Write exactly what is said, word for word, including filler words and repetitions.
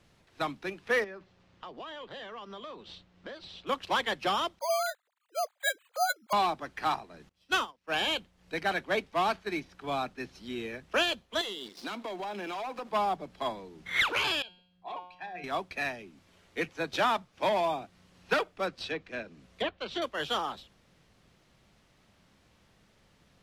Something failed. A wild hare on the loose. This looks like a job. Harbor College. No, Fred. They got a great varsity squad this year. Fred, please. Number one in all the barber poles. Fred! Okay, okay. It's a job for Super Chicken. Get the super sauce.